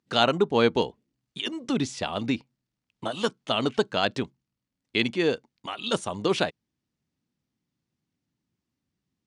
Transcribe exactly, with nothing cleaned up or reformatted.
Current പോയപ്പോ എന്തൊരു ശാന്തി, നല്ല തണുത്ത കാറ്റും. എനിക്ക് നല്ല സന്തോഷായി.